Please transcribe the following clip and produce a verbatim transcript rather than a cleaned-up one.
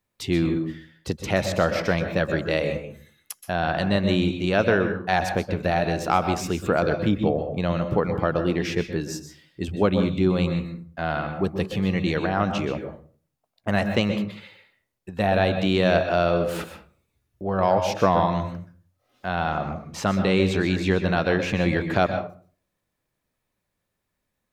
to to test our strength every day. Uh, and then the the other aspect of that is obviously for other people. You know, an important part of leadership is is what are you doing uh, with the community around you? And I think that idea of we're all strong. Um, some days are easier than others. You know, your cup